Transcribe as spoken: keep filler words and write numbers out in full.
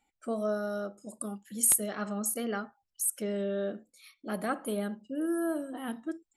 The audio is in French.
pour, euh, pour qu'on puisse avancer là. Parce que la date est un peu, un peu